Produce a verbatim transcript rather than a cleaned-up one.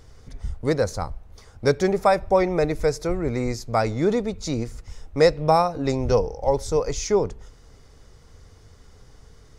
with Assam. The twenty-five point manifesto released by U D P chief Metba Lyngdoh also assured